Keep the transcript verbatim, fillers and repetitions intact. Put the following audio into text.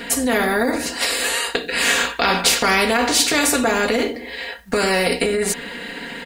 nerve. I try not to stress about it, but it is